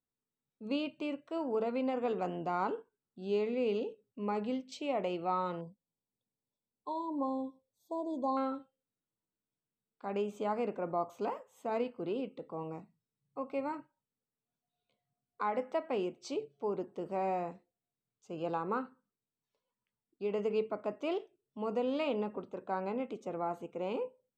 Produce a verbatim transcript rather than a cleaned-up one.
வீட்டிற்கு உறவினர்கள் வந்தால் எழில் மகிழ்ச்சி அடைவான். ஆமா, சரிதான். கடைசியாக இருக்கிற பாக்ஸில் சரி குறி இட்டுக்கோங்க. ஓகேவா? அடுத்த பயிற்சி பொருத்துக. செய்யலாமா? இடதுகை பக்கத்தில் முதல்ல என்ன கொடுத்துருக்காங்கன்னு டீச்சர் வாசிக்கிறேன்.